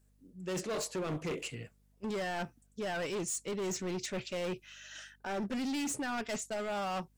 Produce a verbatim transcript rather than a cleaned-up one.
there's lots to unpick here. Yeah, yeah, it is. It is really tricky, um, but at least now I guess there are